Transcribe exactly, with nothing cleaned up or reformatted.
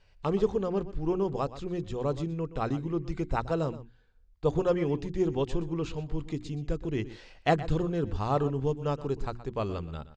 আমি যখন আমার পুরনো বাথরুমের জরাজীর্ণ টালিগুলোর দিকে তাকালাম, তখন আমি অতীতের বছরগুলো সম্পর্কে চিন্তা করে এক ধরনের ভার অনুভব না করে থাকতে পারলাম না।